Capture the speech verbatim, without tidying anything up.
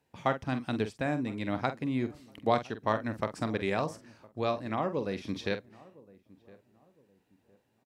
hard time understanding, you know, how can you watch your partner fuck somebody else? Well, in our relationship,